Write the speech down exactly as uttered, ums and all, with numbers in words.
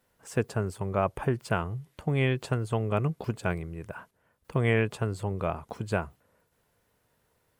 새 찬송가 팔 장, 통일 찬송가는 구 장입니다. 통일 찬송가 구 장.